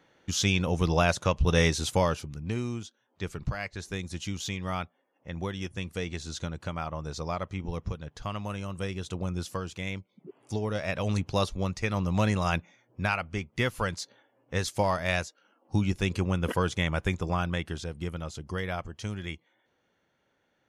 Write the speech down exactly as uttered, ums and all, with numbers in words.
you've seen over the last couple of days as far as from the news, different practice things that you've seen, Ron? And where do you think Vegas is going to come out on this? A lot of people are putting a ton of money on Vegas to win this first game. Florida at only plus one ten on the money line. Not a big difference as far as who you think can win the first game. I think the line makers have given us a great opportunity